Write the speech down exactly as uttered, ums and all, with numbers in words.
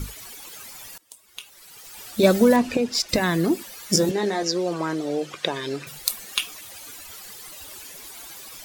Yagulako ekitaano zonna n'aziwa omwana ow'okutaano.